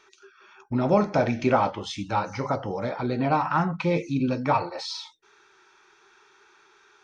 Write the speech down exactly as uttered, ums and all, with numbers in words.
Una volta ritiratosi da giocatore allenerà anche il Galles.